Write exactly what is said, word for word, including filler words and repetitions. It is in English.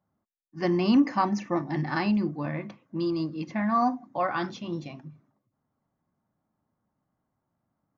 The name comes from an Ainu word meaning eternal or unchanging.